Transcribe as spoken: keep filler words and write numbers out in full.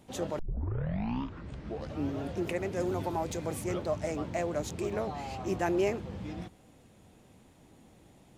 Un incremento de uno coma ocho por ciento en euros kilo y también